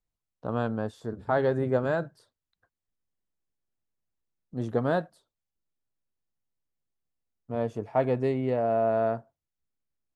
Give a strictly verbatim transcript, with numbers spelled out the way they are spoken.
تمام ماشي. الحاجة دي جماد؟ مش جماد. ماشي. الحاجة دي آه،